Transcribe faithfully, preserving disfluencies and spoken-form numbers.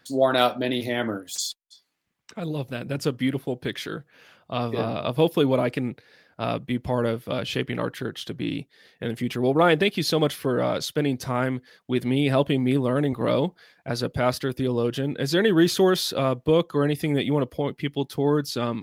worn out many hammers. I love that. That's a beautiful picture of, yeah. uh, of hopefully what I can uh, be part of uh, shaping our church to be in the future. Well, Ryan, thank you so much for uh, spending time with me, helping me learn and grow as a pastor theologian. Is there any resource, uh, book, or anything that you want to point people towards um,